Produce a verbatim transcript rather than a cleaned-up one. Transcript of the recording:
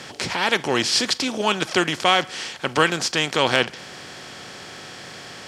category, sixty-one to thirty-five, and Brendan Stanko had